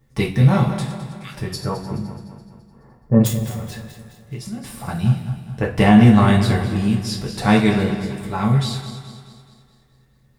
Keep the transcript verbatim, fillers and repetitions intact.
Take them out, muttered Spellqueen. Then she thought, isn't it funny that dandelions are weeds, but tiger lilies are flowers?